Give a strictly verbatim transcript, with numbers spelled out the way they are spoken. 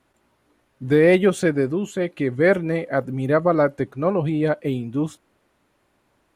De ello se deduce que Verne admiraba la tecnología e industria.